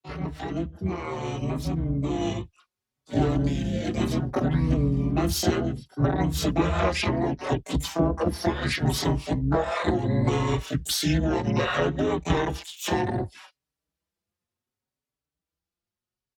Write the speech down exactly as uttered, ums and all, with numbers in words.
يعني حالتنا لازم يعني لازم كل مثلًا نتمرّن سباحة عشان لو اتحطيت في موقف وِحِش مثلًا في البحر والّا في البيسين والّا حاجة تعرف تتصرّف.